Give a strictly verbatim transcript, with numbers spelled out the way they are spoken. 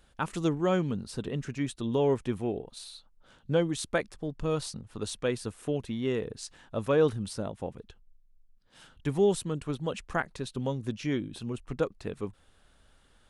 After the Romans had introduced the law of divorce, no respectable person for the space of forty years availed himself of it. Divorcement was much practised among the Jews and was productive of